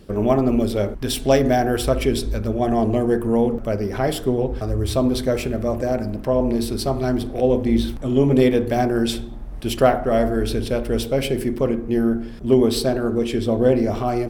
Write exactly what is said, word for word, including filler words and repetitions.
And one of them was a display banner such as the one on Lerwick Road by the high school. Uh, there was some discussion about that, and the problem is that sometimes all of these illuminated banners distract drivers, et cetera, especially if you put it near Lewis Center, which is already a high